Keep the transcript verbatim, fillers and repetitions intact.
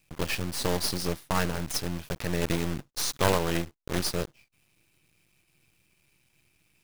publishing sources of financing for Canadian scholarly research.